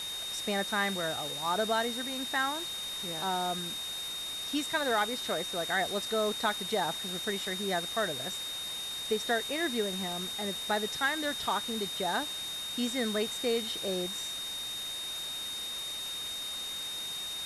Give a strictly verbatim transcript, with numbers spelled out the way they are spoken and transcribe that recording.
span of time where a lot of bodies are being found. Yeah. Um, he's kind of their obvious choice. They're like, all right, let's go talk to Jeff because we're pretty sure he has a part of this. They start interviewing him, and it's, by the time they're talking to Jeff, he's in late-stage AIDS.